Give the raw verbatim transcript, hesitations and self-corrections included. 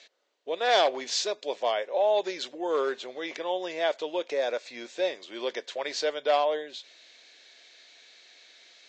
Well, now we've simplified all these words, and we can only have to look at a few things. We look at twenty-seven dollars,